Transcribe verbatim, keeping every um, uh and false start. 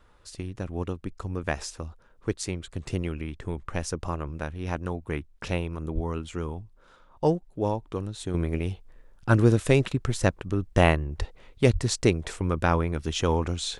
See, that would have become a vestal, which seems continually to impress upon him that he had no great claim on the world's rule. Oak walked unassumingly, and with a faintly perceptible bend, yet distinct from a bowing of the shoulders.